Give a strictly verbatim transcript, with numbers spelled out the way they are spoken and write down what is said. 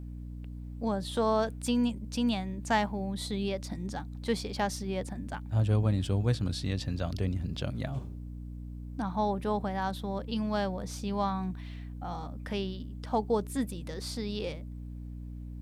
我说今年今年在乎事业成长，就写下事业成长，然后就会问你说为什么事业成长对你很重要，然后我就回答说因为我希望呃可以透过自己的事业